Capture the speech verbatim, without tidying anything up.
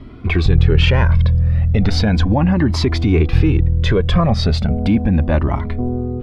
enters into a shaft and descends one hundred sixty-eight feet to a tunnel system deep in the bedrock.